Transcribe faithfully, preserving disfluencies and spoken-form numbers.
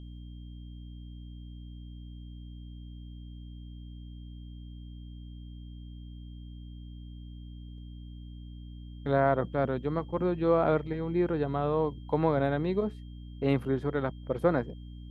Claro, claro. Yo me acuerdo yo haber leído un libro llamado Cómo ganar amigos e influir sobre las personas.